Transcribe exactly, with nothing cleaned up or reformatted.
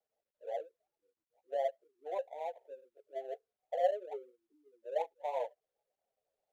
right? That your actions will always be more powerful